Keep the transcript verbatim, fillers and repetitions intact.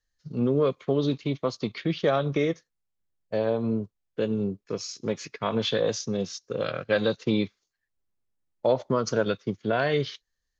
Nur positiv, was die Küche angeht, ähm, denn das mexikanische Essen ist äh, relativ, oftmals relativ leicht.